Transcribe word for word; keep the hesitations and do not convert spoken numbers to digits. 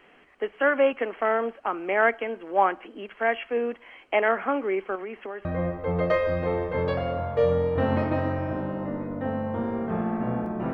The survey confirms Americans want to eat fresh food and are hungry for resources.